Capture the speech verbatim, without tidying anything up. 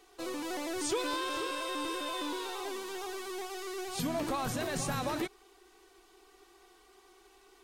جونو کاظم سواد